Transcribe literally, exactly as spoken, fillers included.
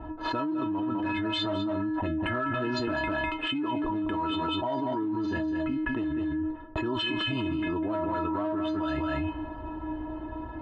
So the moment that her son had turned his back, she opened the doors of all the rooms and peeped in, till she came to the one where the robbers lay.